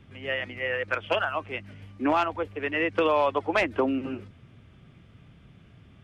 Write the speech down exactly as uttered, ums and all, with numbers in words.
migliaia e migliaia di persone, no? Che non hanno questo benedetto documento, un